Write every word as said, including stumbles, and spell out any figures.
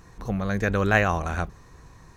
ผมกำลังจะโดนไล่ออกแล้วครับ